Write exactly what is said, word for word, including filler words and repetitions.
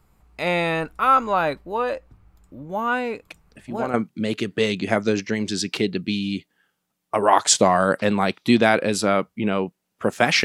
And I'm like, what? Why? If you want to make it big, you have those dreams as a kid to be a rock star and like do that as a, you know, profession.